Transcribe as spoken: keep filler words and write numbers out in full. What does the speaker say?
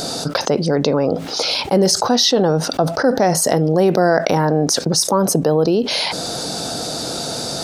work that you're doing. And this question of, of purpose and labor and responsibility